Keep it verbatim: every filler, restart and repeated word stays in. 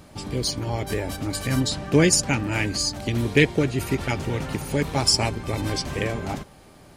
Deu sinal aberto. Nós temos dois canais que no decodificador que foi passado para nós pela